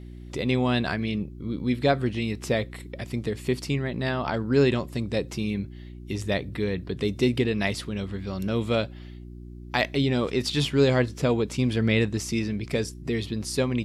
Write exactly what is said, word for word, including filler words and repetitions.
to anyone, I mean, we've got Virginia Tech. I think they're fifteen right now. I really don't think that team is that good, but they did get a nice win over Villanova. I, you know, it's just really hard to tell what teams are made of this season because there's been so many